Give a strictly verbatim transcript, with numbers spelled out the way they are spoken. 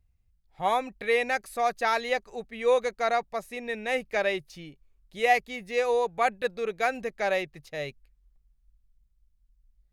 हम ट्रेनक शौचालयक उपयोग करब पसिन्न नहि करैत छी किएकि जे ओ बड्ड दुर्गन्ध करैत छैक।